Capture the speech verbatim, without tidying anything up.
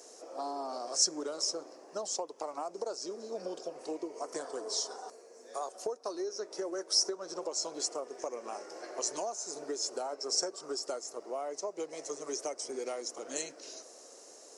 a, a segurança não só do Paraná, do Brasil e o mundo como um todo atento a isso. A fortaleza que é o ecossistema de inovação do Estado do Paraná. As nossas universidades, as sete universidades estaduais, obviamente as universidades federais também,